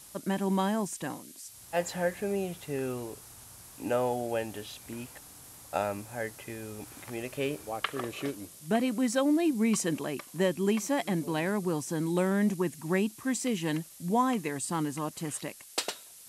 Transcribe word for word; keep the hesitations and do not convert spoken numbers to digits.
developmental milestones. It's hard for me to know when to speak, um, hard to communicate. Watch where you're shooting. But it was only recently that Lisa and Blair Wilson learned with great precision why their son is autistic.